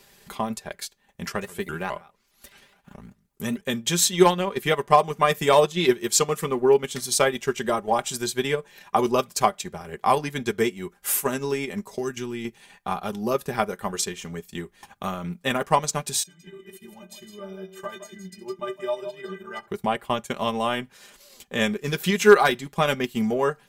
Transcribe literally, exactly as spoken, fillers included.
context and try to figure it out. Um, and, and just so you all know, if you have a problem with my theology, if, if someone from the World Mission Society Church of God watches this video, I would love to talk to you about it. I'll even debate you friendly and cordially. Uh, I'd love to have that conversation with you. Um, and I promise not to sue you if you want to uh, try to deal with my theology or interact with my content online. And in the future, I do plan on making more